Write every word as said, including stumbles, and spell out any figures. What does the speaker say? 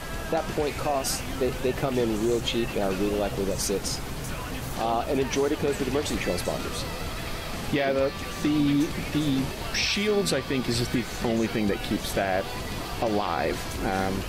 that point cost, they, they come in real cheap, and I really like where that sits. Uh, and enjoyed it because of the emergency transponders. Yeah, the, the the shields, I think, is just the only thing that keeps that alive. Um,